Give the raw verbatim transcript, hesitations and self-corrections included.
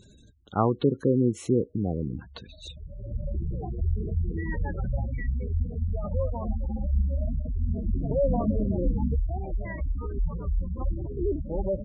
Autorka emisije Nevena Matović.